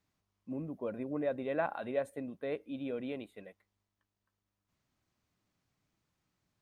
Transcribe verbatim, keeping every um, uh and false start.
Munduko erdigunea direla adierazten dute hiri horien izenek.